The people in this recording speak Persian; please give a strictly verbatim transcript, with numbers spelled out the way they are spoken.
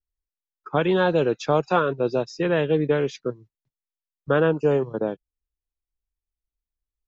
کاری نداره چهار تا اندازه‌ست یه دقیقه بیدارش کنین. منم جای مادر